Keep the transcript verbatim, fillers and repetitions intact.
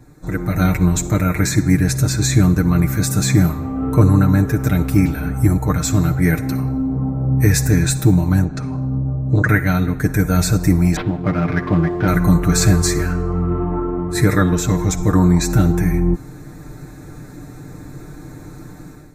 Prepararnos para recibir esta sesión de manifestación con una mente tranquila y un corazón abierto. Este es tu momento, un regalo que te das a ti mismo para reconectar con tu esencia. Cierra los ojos por un instante.